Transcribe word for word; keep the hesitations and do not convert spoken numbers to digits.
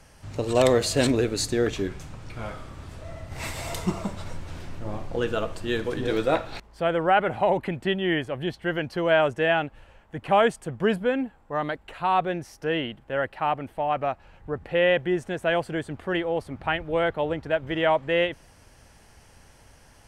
The lower assembly of a steerer tube. Okay. Alright, I'll leave that up to you, what you yeah. do with that. So the rabbit hole continues. I've just driven two hours down the coast to Brisbane, where I'm at Carbon Steed. They're a carbon fibre repair business. They also do some pretty awesome paint work. I'll link to that video up there.